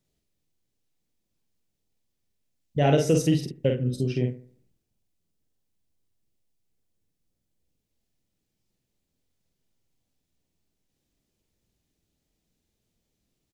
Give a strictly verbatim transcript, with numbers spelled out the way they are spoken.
Ja, das ist das Wichtigste im Sushi.